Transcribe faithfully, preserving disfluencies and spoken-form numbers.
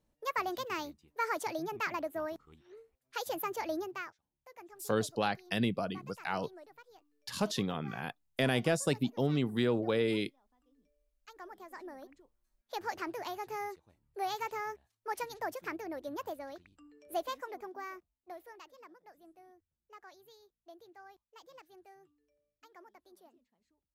Nhấp vào liên kết này và hỏi trợ lý nhân tạo là được rồi. Hãy chuyển sang trợ lý nhân tạo. First black anybody without touching on that. And I guess like the only real way. Anh có một theo dõi mới. Hiệp hội thám tử Agatha. Người Agatha, một trong những tổ chức thám tử nổi tiếng nhất thế giới. Giấy phép không được thông qua. Đối phương đã thiết lập mức độ riêng tư. Là có ý gì? Đến tìm tôi, lại thiết lập riêng tư. Anh có một tập tin chuyển.